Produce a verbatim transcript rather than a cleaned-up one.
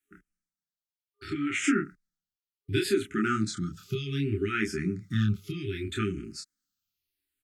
Kosher. This is pronounced with falling, rising, and falling tones.